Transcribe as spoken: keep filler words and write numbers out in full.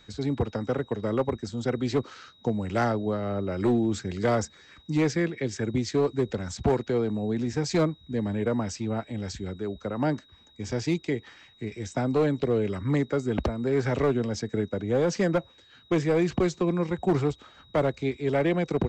Esto es importante recordarlo porque es un servicio como el agua, la luz, el gas, y es el, el servicio de transporte o de movilización de manera masiva en la ciudad de Bucaramanga. Es así que, eh, estando dentro de las metas del plan de desarrollo en la Secretaría de Hacienda, pues se ha dispuesto unos recursos para que el área metropolitana